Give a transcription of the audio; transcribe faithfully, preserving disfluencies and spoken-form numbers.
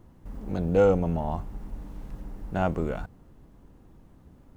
เหมือนเดิมอะหมอน่าเบื่อ